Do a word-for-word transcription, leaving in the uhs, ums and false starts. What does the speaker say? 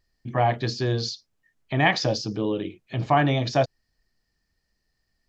practices and accessibility and finding accessibility